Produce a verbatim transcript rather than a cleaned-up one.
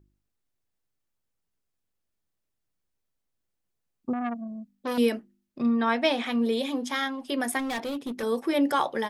Ừm, thì, ừm, nói về hành lý hành trang khi mà sang Nhật ấy, thì tớ khuyên cậu là